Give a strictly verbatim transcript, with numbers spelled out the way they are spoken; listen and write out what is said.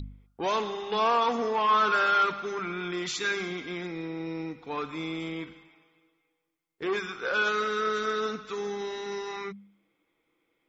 والله على كل شيء قدير إذ أنتم